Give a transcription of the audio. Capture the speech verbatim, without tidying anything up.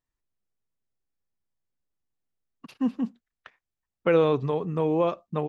Pero no, no hubo, no